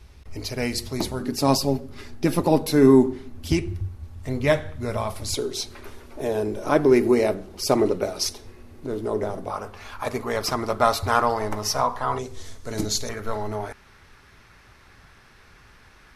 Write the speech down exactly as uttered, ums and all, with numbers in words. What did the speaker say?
In today's police work, it's also difficult to keep and get good officers. And I believe we have some of the best. There's no doubt about it. I think we have some of the best not only in LaSalle County, but in the state of Illinois.